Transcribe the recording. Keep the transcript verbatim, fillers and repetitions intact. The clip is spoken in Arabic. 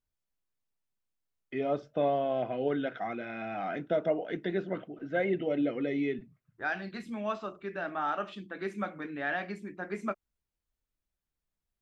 يا اسطى هقول لك على، انت طب انت جسمك زايد ولا قليل؟ يعني جسمي وسط كده، ما اعرفش انت جسمك بن يعني انا جسمي، انت جسمك